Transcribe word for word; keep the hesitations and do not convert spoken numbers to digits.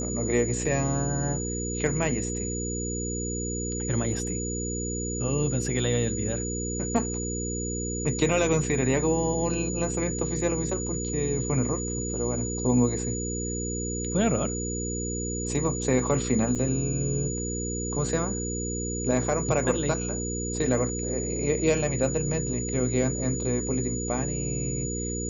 No, no creo que sea Her Majesty. Her Majesty. Oh, pensé que la iba a olvidar. Es que no la consideraría como un lanzamiento oficial oficial porque fue un error, pues, pero bueno, supongo que sí. ¿Fue un error? Sí, pues se dejó al final del... ¿Cómo se llama? La dejaron para medley. Cortarla. Sí, la cort... eh, iba en la mitad del medley, creo que iban entre Politin Pan y,